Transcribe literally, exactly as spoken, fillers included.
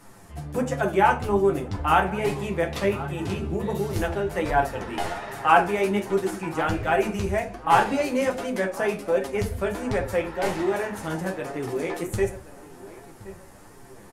कुछ अज्ञात लोगों ने आरबीआई की वेबसाइट की ही हूबहू नकल तैयार कर दी। आरबीआई ने खुद इसकी जानकारी दी है। आरबीआई ने अपनी वेबसाइट पर इस फर्जी वेबसाइट का यूआरएल साझा करते हुए इससे